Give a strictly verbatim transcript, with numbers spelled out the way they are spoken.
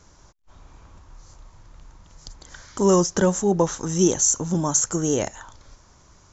клаустрофобов вес в москве